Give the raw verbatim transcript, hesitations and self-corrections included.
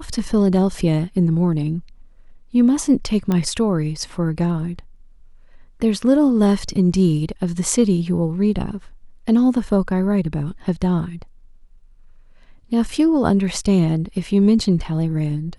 off to Philadelphia in the morning. You mustn't take my stories for a guide. There's little left indeed of the city you will read of, and all the folk I write about have died. Now few will understand if you mention Talleyrand,